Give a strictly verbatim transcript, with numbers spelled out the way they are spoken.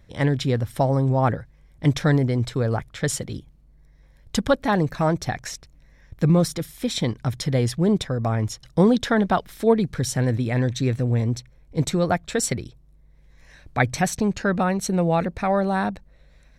the energy of the falling water and turn it into electricity. To put that in context, the most efficient of today's wind turbines only turn about forty percent of the energy of the wind into electricity. By testing turbines in the Water Power Lab,